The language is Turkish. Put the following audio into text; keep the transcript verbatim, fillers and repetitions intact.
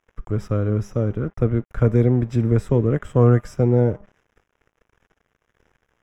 vesaire vesaire. Tabii kaderin bir cilvesi olarak sonraki sene